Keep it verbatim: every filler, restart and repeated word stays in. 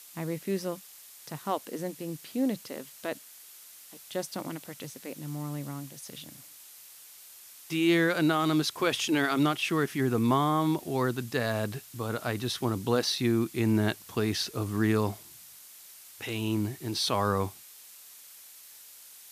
My refusal to help isn't being punitive, but I just don't want to participate in a morally wrong decision. Dear anonymous questioner, I'm not sure if you're the mom or the dad, but I just want to bless you in that place of real pain and sorrow.